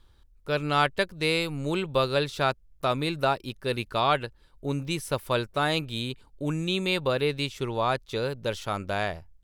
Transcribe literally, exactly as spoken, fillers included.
कर्नाटक दे मुलबगल शा तमिल दा इक रिकार्ड उं'दी सफलताएं गी उन्निमें ब'रे दी शुरुआत च दर्शांदा ऐ।